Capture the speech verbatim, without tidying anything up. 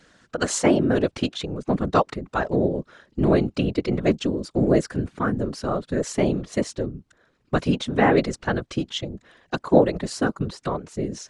but the same mode of teaching was not adopted by all, nor indeed did individuals always confine themselves to the same system, but each varied his plan of teaching according to circumstances.